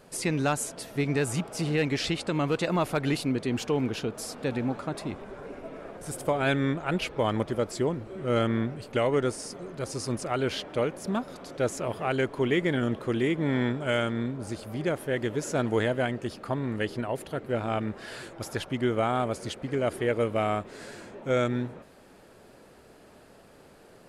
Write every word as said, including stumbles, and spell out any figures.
Bisschen Last wegen der siebzigjährigen Geschichte. Man wird ja immer verglichen mit dem Sturmgeschütz der Demokratie. Es ist vor allem Ansporn, Motivation. Ich glaube, dass, dass es uns alle stolz macht, dass auch alle Kolleginnen und Kollegen ähm, sich wieder vergewissern, woher wir eigentlich kommen, welchen Auftrag wir haben, was der Spiegel war, was die Spiegel-Affäre war. Ähm